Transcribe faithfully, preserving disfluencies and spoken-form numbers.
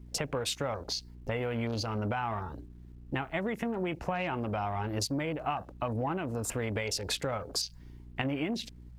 tipper strokes that you'll use on the Bowron. Now everything that we play on the Bowron is made up of one of the three basic strokes, and the instrument